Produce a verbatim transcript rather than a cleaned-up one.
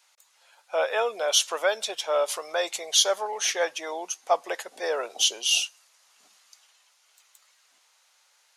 Her illness prevented her from making several scheduled public appearances.